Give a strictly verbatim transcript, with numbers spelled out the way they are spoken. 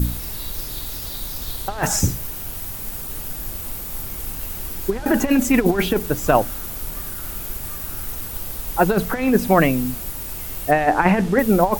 Us. We have a tendency to worship the self. As I was praying this morning, uh, I had written all